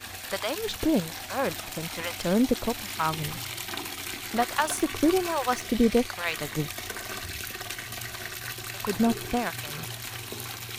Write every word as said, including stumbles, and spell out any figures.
The Danish prince urged him to return to Copenhagen, but as the criminal was to be decorated with, he could not spare him.